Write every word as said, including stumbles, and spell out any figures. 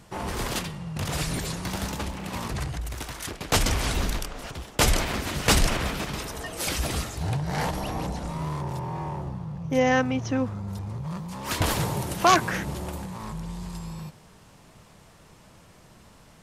Yeah, me too. Fuck!